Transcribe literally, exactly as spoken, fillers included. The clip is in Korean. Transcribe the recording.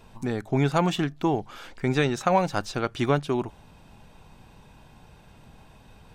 네, 공유 사무실도 굉장히 상황 자체가 비관적으로